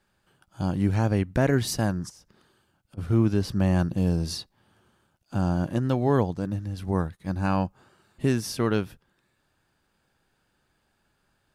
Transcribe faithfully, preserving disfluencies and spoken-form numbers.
uh, you have a better sense of who this man is uh, in the world and in his work, and how his sort of